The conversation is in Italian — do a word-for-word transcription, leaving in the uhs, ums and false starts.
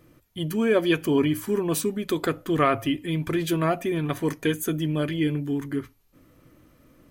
I due aviatori furono subito catturati e imprigionati nella fortezza di Marienburg.